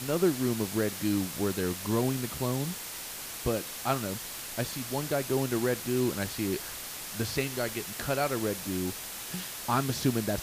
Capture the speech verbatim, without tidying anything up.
another room of red goo where they're growing the clone, but I don't know. I see one guy go into red goo, and I see the same guy getting cut out of red goo. I'm assuming that's